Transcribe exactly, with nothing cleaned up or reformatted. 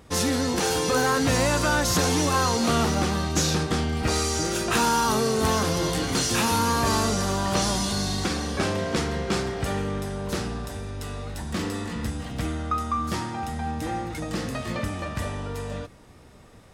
You, but I never show you how much, how long, how long.